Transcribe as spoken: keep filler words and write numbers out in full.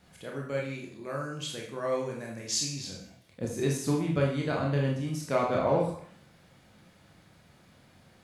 Everybody learns, they grow, and then they season. Es ist so wie bei jeder anderen Dienstgabe auch.